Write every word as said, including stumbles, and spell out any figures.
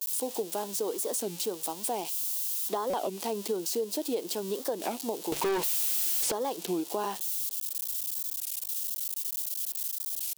vô cùng vang dội giữa sầm trường vắng vẻ. Đó là âm thanh thường xuyên xuất hiện trong những cơn ác mộng của cô. Gió lạnh thổi qua,